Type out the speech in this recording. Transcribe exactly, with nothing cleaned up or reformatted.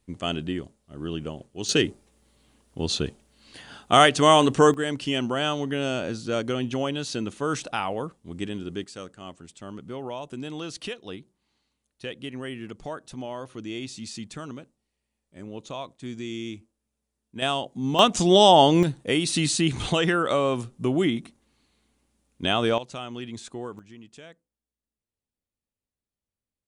can find a deal. I really don't. We'll see. We'll see. All right, tomorrow on the program, Ken Brown we're gonna is uh, going to join us in the first hour. We'll get into the Big South Conference tournament. Bill Roth, and then Liz Kitley, Tech getting ready to depart tomorrow for the A C C tournament. And we'll talk to the now month-long A C C Player of the Week, now the all-time leading scorer at Virginia Tech,